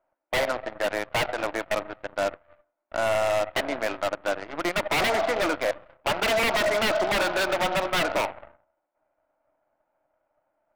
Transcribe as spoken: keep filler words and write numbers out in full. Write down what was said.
பயணம் செஞ்சாரு, காற்றில் அப்படியே பறந்து சென்றார், தண்ணி மேல் நடந்தாரு. இப்படின்னு பல விஷயங்கள் இருக்கு. மந்திரங்களும் பாத்தீங்கன்னா சும்மா ரெண்டு ரெண்டு மந்திரம் தான் இருக்கும்.